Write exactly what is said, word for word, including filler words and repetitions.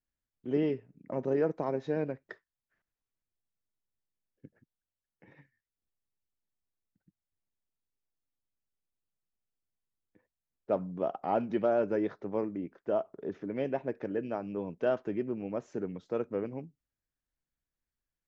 ليه؟ انا اتغيرت علشانك. طب عندي بقى زي اختبار ليك، تع- الفيلمين اللي احنا اتكلمنا عنهم تعرف تجيب الممثل المشترك ما بينهم؟